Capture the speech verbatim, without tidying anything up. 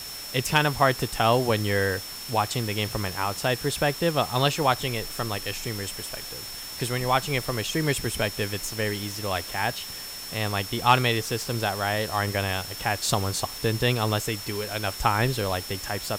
it's kind of hard to tell when you're watching the game from an outside perspective, uh, unless you're watching it from like a streamer's perspective. Because when you're watching it from a streamer's perspective, it's very easy to like catch, and like the automated systems at Riot aren't gonna catch someone soft inting unless they do it enough times or like they type something